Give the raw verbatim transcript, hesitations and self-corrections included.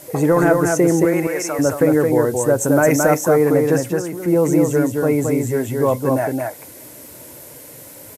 because you don't have the same radius on the fingerboard. So that's a nice upgrade, and it just feels easier and plays easier as you go up the neck.